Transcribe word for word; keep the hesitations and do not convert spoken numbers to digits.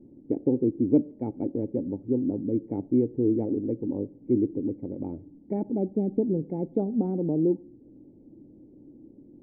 จะตรงตัวชีวิตการปฏิญาณบอกย่อมดำใบกาเปียเธออย่างอื่นได้ก็เอากิริปตึกในคำแบบการปฏิญาณหนึ่งการจ้องบ้านระบลูก